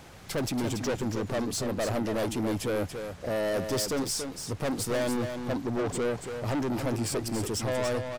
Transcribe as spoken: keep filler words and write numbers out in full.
twenty metre drop into the pumps and about one hundred eighty metre uh, distance. The pumps then pump the water one hundred twenty-six metres high